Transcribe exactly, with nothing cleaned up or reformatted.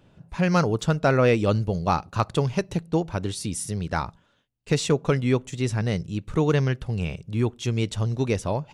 팔만 오천 달러의 연봉과 각종 혜택도 받을 수 있습니다. 캐시 호컬 뉴욕 주지사는 이 프로그램을 통해 뉴욕주 및 전국에서